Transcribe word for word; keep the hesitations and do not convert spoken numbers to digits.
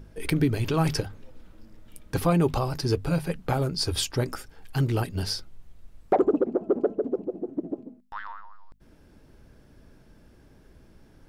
it can be made lighter. The final part is a perfect balance of strength and lightness.